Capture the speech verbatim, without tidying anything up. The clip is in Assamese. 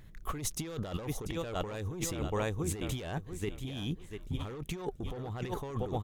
খ্ৰীষ্টীয় দ্বাদশ শতিকাৰ পৰাই হৈছিল যেতিয়া যেতিয়া ভাৰতীয় উপমহাদেশৰ